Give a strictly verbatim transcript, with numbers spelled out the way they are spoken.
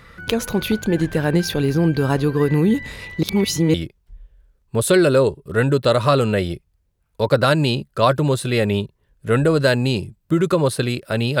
quinze trente-huit Méditerranée sur les ondes de Radio Grenouille. మొసళ్లలో రెండు తరహాలున్నాయి. ఒకదాన్ని కాటు మొసలి అని, రెండవదాన్ని పిడుక మొసలి అని